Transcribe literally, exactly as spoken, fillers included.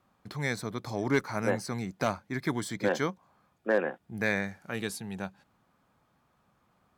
통해서도 더 오를 가능성이 네. 있다. 이렇게 볼 수 있겠죠? 네. 네네. 네, 알겠습니다.